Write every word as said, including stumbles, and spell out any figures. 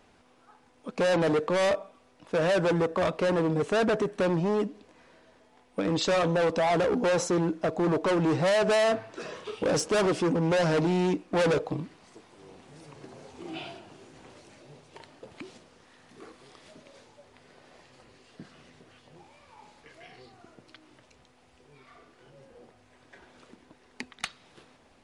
وكان لقاء، فهذا اللقاء كان بمثابة التمهيد، وإن شاء الله تعالى أواصل. أقول قولي هذا وأستغفر الله لي ولكم.